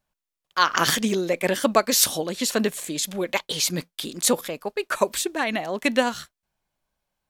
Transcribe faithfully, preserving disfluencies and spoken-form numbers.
Ach, die lekkere gebakken scholletjes van de visboer, daar is mijn kind zo gek op. Ik koop ze bijna elke dag.